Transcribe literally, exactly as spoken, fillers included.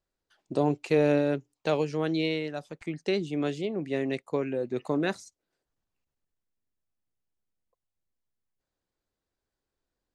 Donc, euh, tu as rejoigné la faculté, j'imagine, ou bien une école de commerce?